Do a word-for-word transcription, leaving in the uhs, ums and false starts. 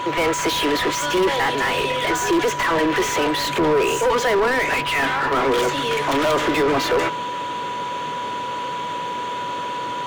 Vince says she was with Steve that night, and Steve is telling the same story. What was I wearing? I can't remember. I'll never forgive myself.